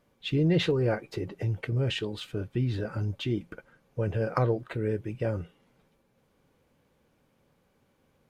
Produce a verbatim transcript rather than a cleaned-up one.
She initially acted in commercials for Visa and Jeep when her adult career began.